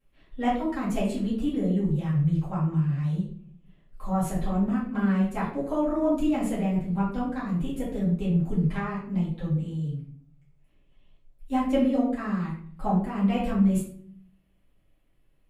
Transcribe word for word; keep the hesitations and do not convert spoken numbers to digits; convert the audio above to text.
และต้องการใช้ชีวิตที่เหลืออยู่อย่างมีความหมายข้อสะท้อนมากมายจากผู้เข้าร่วมที่ยังแสดงถึงความต้องการที่จะเติมเต็มคุณค่าในตนเองอยากจะมีโอกาสของการได้ทำใน